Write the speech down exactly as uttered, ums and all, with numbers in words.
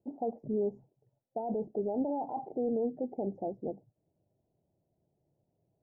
Fox News war durch besondere Ablehnung gekennzeichnet.